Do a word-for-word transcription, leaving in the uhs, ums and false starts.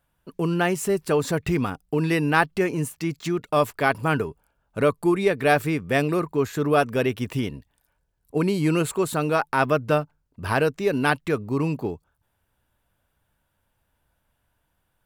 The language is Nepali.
उन्नाइस सय चौसट्ठीमा उनले नाट्य इन्स्टिच्युट अफ काठमाडौँ र कोरियोग्राफी, बेङ्गलोरको सुरुवात गरेकी थिइन्। उनी युनेस्कोसँग आबद्ध भारतीय नाट्य गुरुङको